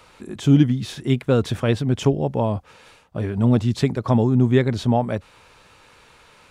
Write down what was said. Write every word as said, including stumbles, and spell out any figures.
tydeligvis ikke været tilfredse med Thorup, og, og nogle af de ting, der kommer ud nu, virker det som om, at